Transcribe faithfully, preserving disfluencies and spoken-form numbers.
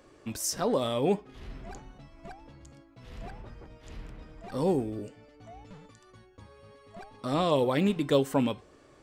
Hello. Oh. Oh, I need to go from a